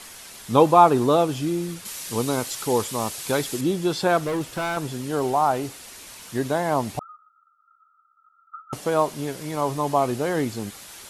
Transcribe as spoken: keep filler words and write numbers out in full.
nobody loves you, when that's, of course, not the case, but you just have those times in your life, you're down, felt, you, you know, with nobody there, he's in